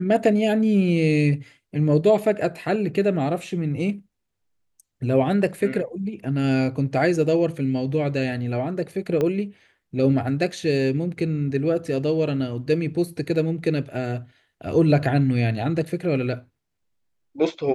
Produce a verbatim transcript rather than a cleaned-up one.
عامة يعني الموضوع فجأة اتحل كده، معرفش من ايه. لو عندك فكرة مم. قولي، انا كنت عايز ادور في الموضوع ده. يعني لو عندك فكرة قولي، لو ما عندكش ممكن دلوقتي ادور. انا قدامي بوست كده ممكن ابقى اقول لك عنه. يعني عندك فكرة ولا لا؟ بص،